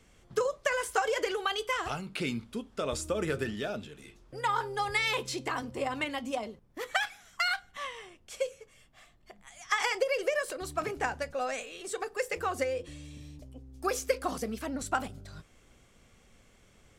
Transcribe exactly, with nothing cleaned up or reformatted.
Tutta la storia dell'umanità? Anche in tutta la storia degli angeli. No, non è eccitante, Amenadiel. Che... A dire il vero sono spaventata, Chloe. Insomma, queste cose... Queste cose mi fanno spavento.